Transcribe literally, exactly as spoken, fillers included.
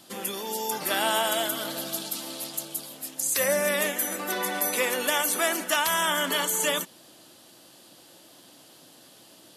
Sé que las ventanas se